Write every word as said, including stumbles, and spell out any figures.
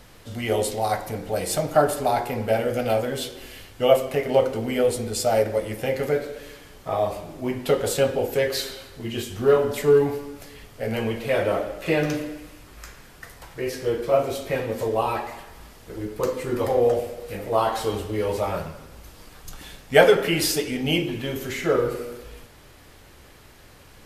wheels locked in place. Some carts lock in better than others. You'll have to take a look at the wheels and decide what you think of it. Uh, we took a simple fix. We just drilled through, and then we had a pin, basically a clevis pin with a lock that we put through the hole, and it locks those wheels on. The other piece that you need to do for sure